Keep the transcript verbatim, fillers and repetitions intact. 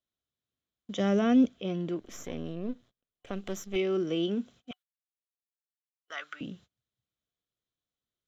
Jalan Endut Senin, Compassvale Lane, and Library.